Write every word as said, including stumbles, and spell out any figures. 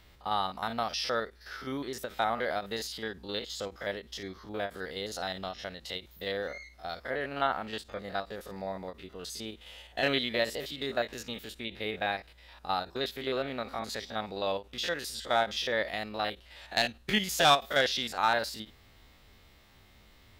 Um, I'm not sure who is the founder of this here glitch, so credit to whoever is. I'm not trying to take their uh, credit or not. I'm just putting it out there for more and more people to see. Anyway, you guys, if you did like this Need for Speed Payback uh, glitch video, let me know in the comment section down below. Be sure to subscribe, share, and like. And peace out, Freshies. I'll see you.